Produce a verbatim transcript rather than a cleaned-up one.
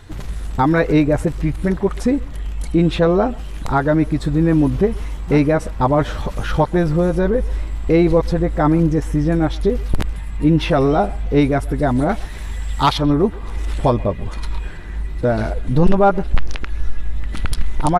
আমরা এই গাছের ট্রিটমেন্ট করছি, ইনশাল্লাহ আগামী কিছুদিনের মধ্যে এই গাছ আবার সতেজ হয়ে যাবে। এই বছরে কামিং যে সিজন আসছে, ইনশাল্লাহ এই গাছ থেকে আমরা আশানুরূপ ফল পাবো। তা ধন্যবাদ। আমার